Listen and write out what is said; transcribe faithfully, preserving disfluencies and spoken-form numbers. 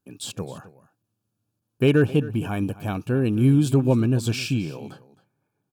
in store. Vader hid behind the counter and used a woman as a shield.